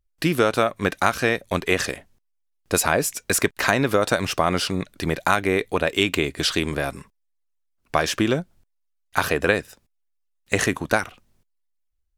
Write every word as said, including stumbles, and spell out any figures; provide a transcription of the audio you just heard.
Die Wörter mit ache und eche. Das heißt, es gibt keine Wörter im Spanischen, die mit age oder ege geschrieben werden. Beispiele: Ajedrez, ejecutar.